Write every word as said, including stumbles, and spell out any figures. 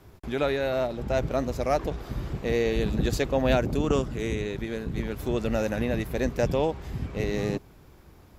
Yo lo, había, lo estaba esperando hace rato, eh, yo sé cómo es Arturo, eh, vive, vive el fútbol de una adrenalina diferente a todo. Eh,